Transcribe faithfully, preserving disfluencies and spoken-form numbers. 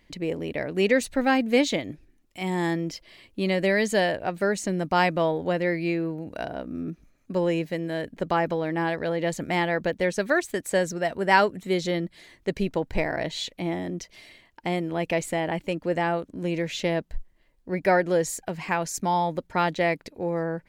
to be a leader. Leaders provide vision. And, you know, there is a, a verse in the Bible, whether you um, believe in the, the Bible or not, it really doesn't matter. But there's a verse that says that without vision, the people perish. And, and like I said, I think without leadership, regardless of how small the project or